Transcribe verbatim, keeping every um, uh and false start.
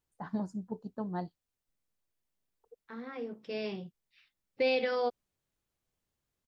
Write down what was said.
estamos un poquito mal. Ay, ok. Pero